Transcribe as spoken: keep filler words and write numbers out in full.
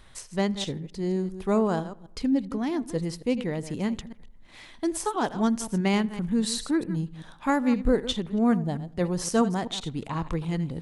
ventured to throw a timid glance at his figure as he entered, and saw at once the man from whose scrutiny Harvey Birch had warned them there was so much to be apprehended.